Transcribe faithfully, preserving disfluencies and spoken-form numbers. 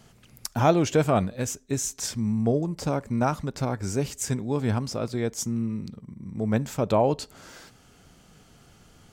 Hallo Stefan, es ist Montagnachmittag, sechzehn Uhr. Wir haben es also jetzt einen Moment verdaut.